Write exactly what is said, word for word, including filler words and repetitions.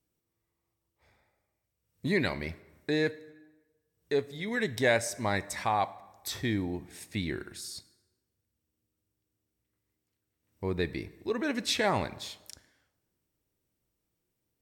You know me. If if you were to guess my top two fears, what would they be? A little bit of a challenge.